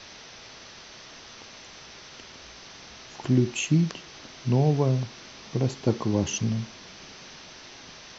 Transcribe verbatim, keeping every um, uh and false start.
включить новое простоквашино